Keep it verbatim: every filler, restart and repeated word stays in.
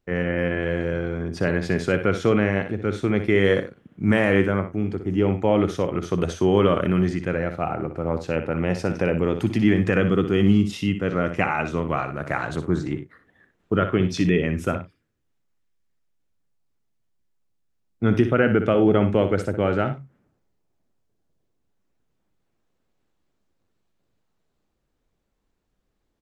Eh, cioè, nel senso, le persone, le persone che meritano appunto che dia un po', lo so, lo so da solo e non esiterei a farlo, però cioè, per me salterebbero, tutti diventerebbero tuoi amici per caso, guarda, caso così, pura coincidenza. Non ti farebbe paura un po' questa cosa?